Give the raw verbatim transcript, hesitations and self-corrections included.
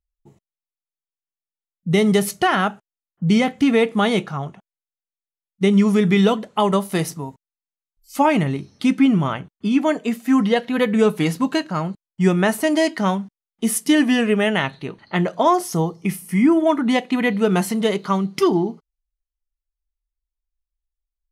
Then just tap deactivate my account. Then you will be logged out of Facebook. Finally, keep in mind, even if you deactivated your Facebook account, your Messenger account still will remain active. And also, if you want to deactivate your Messenger account too,